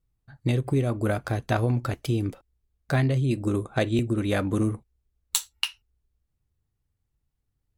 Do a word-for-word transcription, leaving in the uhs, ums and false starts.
n'erikwiragura kataho omu katimba kandi ahaiguru hariyo eiguru rya bururu.